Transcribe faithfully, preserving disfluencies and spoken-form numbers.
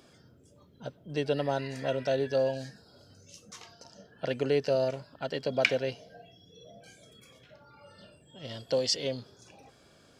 At dito naman meron tayo ditong regulator at ito battery. Ayan, two S M.